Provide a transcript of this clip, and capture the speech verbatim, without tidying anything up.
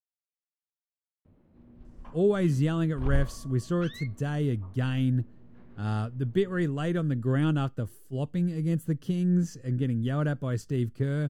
Always yelling at refs. We saw it today again. Uh, the bit where he laid on the ground after flopping against the Kings and getting yelled at by Steve Kerr.